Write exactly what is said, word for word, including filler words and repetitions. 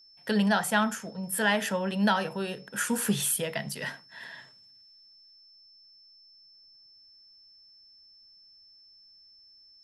跟领导相处，你自来熟，领导也会舒服一些，感觉。